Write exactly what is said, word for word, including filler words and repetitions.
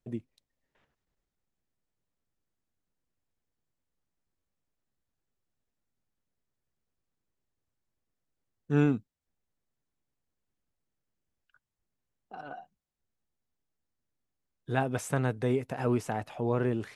دي. امم. لا بس انا اتضايقت قوي ساعة حوار